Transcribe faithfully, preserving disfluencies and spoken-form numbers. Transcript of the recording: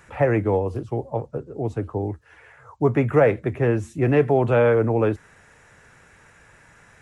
Périgord, it's also called, would be great because you're near Bordeaux and all those